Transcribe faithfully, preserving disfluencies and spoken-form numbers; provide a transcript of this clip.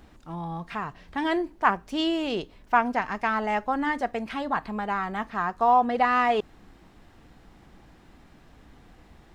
อ๋อค่ะถ้างั้นจากที่ฟังจากอาการแล้วก็น่าจะเป็นไข้หวัดธรรมดานะคะก็ไม่ได้